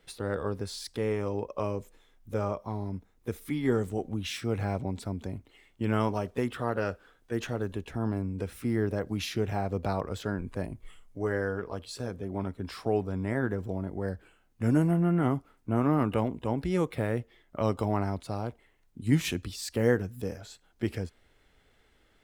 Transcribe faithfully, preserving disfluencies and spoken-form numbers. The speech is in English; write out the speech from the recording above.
or the scale of the um the fear of what we should have on something. You know, like they try to they try to determine the fear that we should have about a certain thing, where, like you said, they want to control the narrative on it, where no no no no no no no no don't don't be okay uh, going outside. You should be scared of this because